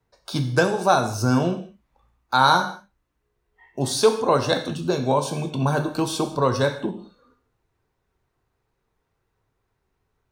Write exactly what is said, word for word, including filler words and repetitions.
que dão vazão a o seu projeto de negócio muito mais do que o seu projeto